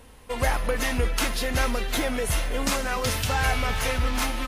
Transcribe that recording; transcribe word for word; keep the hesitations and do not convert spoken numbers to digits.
Rapper in the kitchen, I'm a chemist. And when I was five, my favorite movie